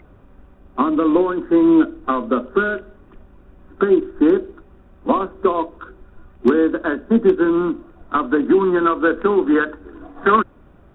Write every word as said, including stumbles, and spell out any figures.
on the launching of the first spaceship, Vostok, with a citizen of the Union of the Soviet